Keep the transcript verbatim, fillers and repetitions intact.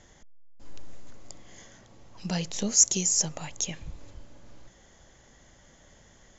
бойцовские собаки